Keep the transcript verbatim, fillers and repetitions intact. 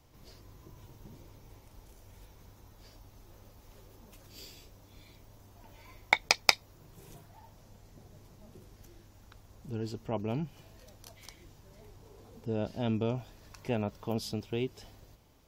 There is a problem. The amber cannot concentrate